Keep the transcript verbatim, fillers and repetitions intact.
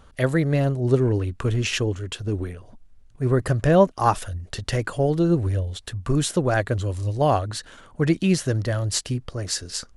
Every man literally put his shoulder to the wheel. We were compelled often to take hold of the wheels to boost the wagons over the logs or to ease them down steep places.